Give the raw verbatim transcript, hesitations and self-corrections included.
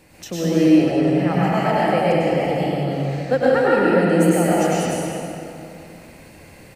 Truly, how had that affected the family, but partly these scholarships.